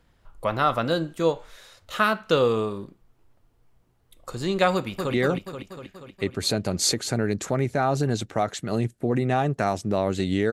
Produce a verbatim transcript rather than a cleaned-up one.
管他，反正就他的，可是应该会比克里克里克里克里克里 eight percent on six hundred twenty thousand is approximately forty-nine thousand dollars a year.